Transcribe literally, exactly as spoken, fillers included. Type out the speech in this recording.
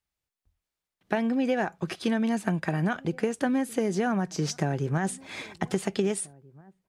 番組ではお聞きの皆さんからのリクエストメッセージをお待ちしております。宛先です。